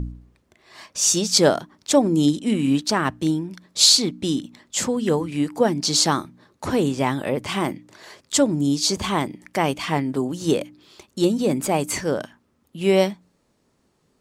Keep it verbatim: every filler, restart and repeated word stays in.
习者仲尼欲于诈兵，势必出游于冠之上，喟然而叹。仲尼之叹，盖叹鲁也。奄奄在侧，曰：